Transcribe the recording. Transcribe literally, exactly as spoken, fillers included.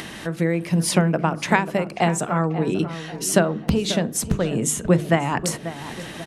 We're very concerned about traffic, as are we. So patience, please, with that.